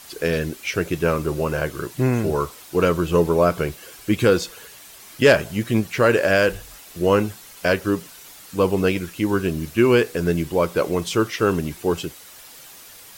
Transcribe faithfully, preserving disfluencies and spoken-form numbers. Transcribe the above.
and shrink it down to one ad group mm. for whatever's overlapping. Because, yeah, you can try to add one ad group level negative keyword and you do it, and then you block that one search term and you force it